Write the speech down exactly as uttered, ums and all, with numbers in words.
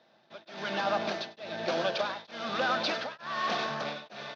But you're not up to date, gonna try to learn to cry.